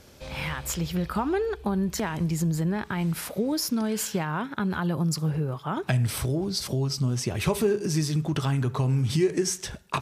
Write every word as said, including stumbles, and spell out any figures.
Herzlich willkommen und ja, in diesem Sinne ein frohes neues Jahr an alle unsere Hörer. Ein frohes, frohes neues Jahr. Ich hoffe, Sie sind gut reingekommen. Hier ist